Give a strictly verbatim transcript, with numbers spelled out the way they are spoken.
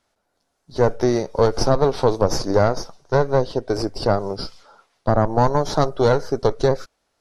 γιατί ο εξάδελφος Βασιλιάς δεν δέχεται ζητιάνους, παρά μόνο σαν του έλθει το κέφι.